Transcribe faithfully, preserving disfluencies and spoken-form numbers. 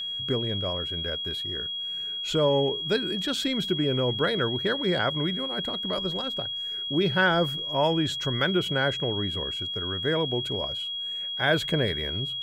billion dollars in debt this year. So th- it just seems to be a no-brainer. Here we have, and we you and I talked about this last time, we have all these tremendous national resources that are available to us as Canadians.